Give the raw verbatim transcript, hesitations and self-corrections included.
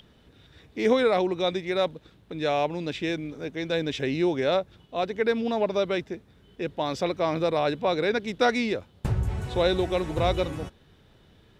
ਇਹੋ ਹੀ ਰਾਹੁਲ ਗਾਂਧੀ ਜਿਹੜਾ ਪੰਜਾਬ ਨੂੰ ਨਸ਼ੇ ਕਹਿੰਦਾ ਨਸ਼ਈ ਹੋ ਗਿਆ, ਅੱਜ ਕਿਹੜੇ ਮੂੰਹ ਨਾਲ ਵੜਦਾ ਪਿਆ ਇੱਥੇ। ਇਹ ਪੰਜ ਸਾਲ ਕਾਂਗਰਸ ਦਾ ਰਾਜ ਭਾਗ ਰਿਹਾ, ਇਹਨਾਂ ਕੀਤਾ ਕੀ ਆ ਸਿਵਾਏ ਲੋਕਾਂ ਨੂੰ ਗੁੰਮਰਾਹ ਕਰਨ ਤੋਂ।